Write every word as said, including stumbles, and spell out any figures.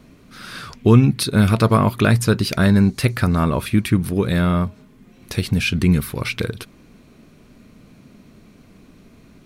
Und äh, hat aber auch gleichzeitig einen Tech-Kanal auf YouTube, wo er technische Dinge vorstellt.